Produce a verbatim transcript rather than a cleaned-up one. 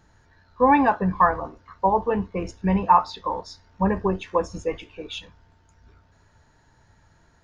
Growing up in Harlem, Baldwin faced many obstacles, one of which was his education.